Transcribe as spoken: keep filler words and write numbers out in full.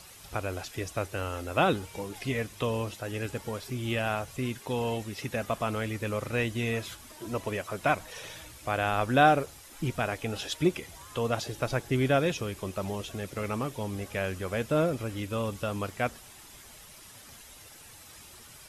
para las fiestas de Nadal, conciertos, talleres de poesía, circo, visita de Papá Noel y de los Reyes, no podía faltar. Para hablar y para que nos explique todas estas actividades, hoy contamos en el programa con Miquel Llobeta, regidor de Mercat.